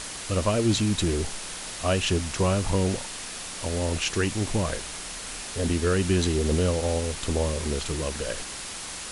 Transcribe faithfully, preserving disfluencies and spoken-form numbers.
But if I was you two, I should drive home along straight and quiet, and be very busy in the mill all tomorrow, Mister Loveday.